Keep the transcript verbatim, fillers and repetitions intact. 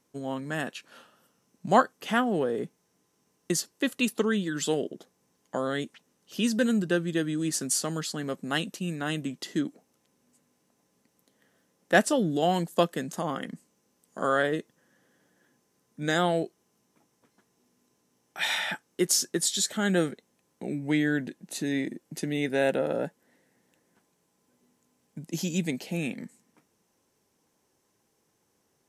long match. Mark Calaway is fifty-three years old, alright? He's been in the W W E since SummerSlam of nineteen ninety-two. That's a long fucking time, alright? Now, it's it's just kind of weird to to me that uh he even came.